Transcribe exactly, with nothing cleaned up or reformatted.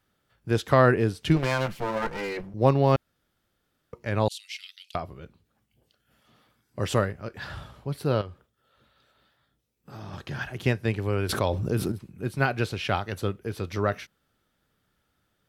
This card is two mana for a one one and also shock on top of it. Or sorry, what's the... Oh, God, I can't think of what it's called. It's, it's not just a shock. It's a it's a direction.